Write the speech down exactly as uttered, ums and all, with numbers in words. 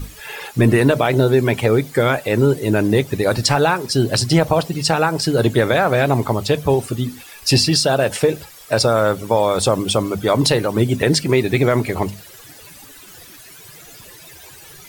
Men det ændrer bare ikke noget ved, at man kan jo ikke gøre andet end at nægte det. Og det tager lang tid. Altså de her poster, de tager lang tid, og det bliver værre og værre, når man kommer tæt på, fordi til sidst så er der et felt, altså, hvor, som, som bliver omtalt, om ikke i danske medier. Det kan være, man kan kon-